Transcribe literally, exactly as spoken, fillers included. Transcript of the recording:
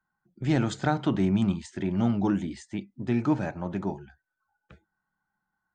Vi è lo strato dei ministri non gollisti del governo de Gaulle.